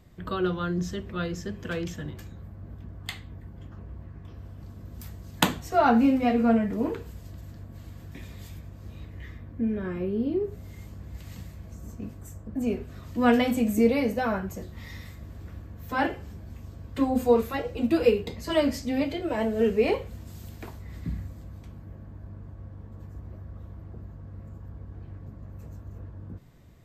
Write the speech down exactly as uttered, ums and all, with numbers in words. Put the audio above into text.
పెట్టుకోవాలి once twice thrice అని. So again we are gonna do nine six zero. one nine six zero is the answer for two four five into eight. So let's do it in manual way.